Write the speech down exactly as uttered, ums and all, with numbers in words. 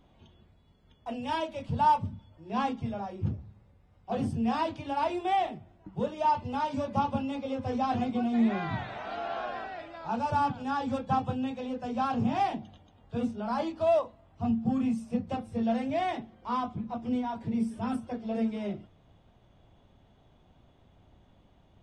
अन्याय के खिलाफ न्याय की लड़ाई है और इस न्याय की लड़ाई में बोलिए आप न्याय योद्धा बनने के लिए तैयार हैं कि नहीं है? अगर आप न्याय योद्धा बनने के लिए तैयार हैं तो इस लड़ाई को हम पूरी शिद्दत से लड़ेंगे, आप अपनी आखिरी सांस तक लड़ेंगे।